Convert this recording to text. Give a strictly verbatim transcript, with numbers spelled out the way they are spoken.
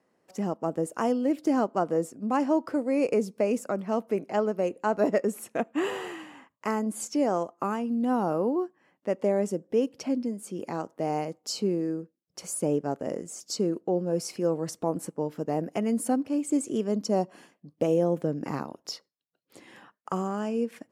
to help others. I live to help others. My whole career is based on helping elevate others. And still, I know that there is a big tendency out there to to save others, to almost feel responsible for them, and in some cases even to bail them out. I've